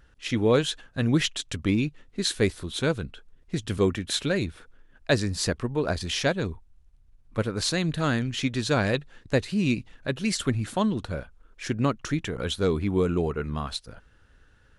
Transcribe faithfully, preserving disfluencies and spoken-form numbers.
She was, and wished to be, his faithful servant, his devoted slave, as inseparable as his shadow. But at the same time she desired that he, at least when he fondled her, should not treat her as though he were lord and master.